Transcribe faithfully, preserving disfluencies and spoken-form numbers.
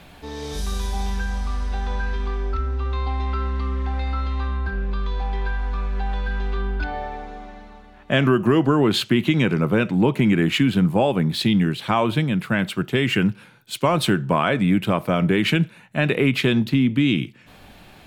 Andrew Gruber was speaking at an event looking at issues involving seniors' housing and transportation, sponsored by the Utah Foundation and H N T B.